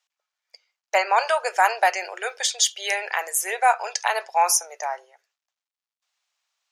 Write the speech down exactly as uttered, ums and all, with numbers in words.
Belmondo gewann bei den Olympischen Spielen eine Silber- und eine Bronzemedaille.